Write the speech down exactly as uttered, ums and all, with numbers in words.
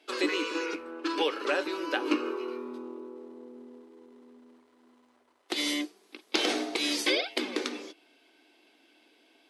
Sostenible por Radio UNDAM.